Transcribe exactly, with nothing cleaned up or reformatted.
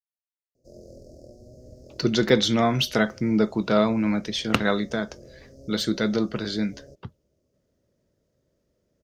Tots aquests noms tracten d'acotar una mateixa realitat: la ciutat del present.